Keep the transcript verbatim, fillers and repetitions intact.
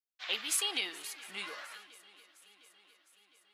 A B C News, New York.